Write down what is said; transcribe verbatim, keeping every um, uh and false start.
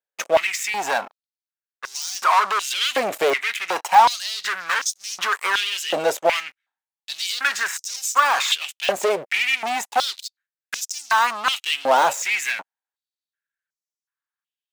twenty seasons. The Lions are deserving favorites with a talent edge in most major areas in this one, and the image is still fresh of Penn State beating these Terps fifty-nine nothing last season.